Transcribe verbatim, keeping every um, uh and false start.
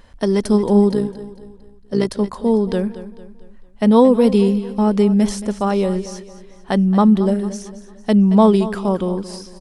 a little older, a little colder, and already are they mystifiers and mumblers and mollycoddles.